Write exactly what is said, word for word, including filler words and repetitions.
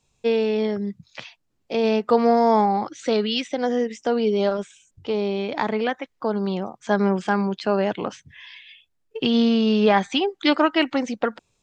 eh, eh, cómo se viste, no sé si has visto videos que arréglate conmigo, o sea, me gustan mucho verlos. Y así, yo creo que el principal